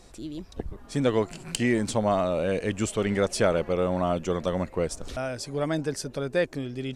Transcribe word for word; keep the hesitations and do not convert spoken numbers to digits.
Ecco. Sindaco, chi insomma è, è giusto ringraziare per una giornata come questa? Eh, sicuramente il settore tecnico, il dirigente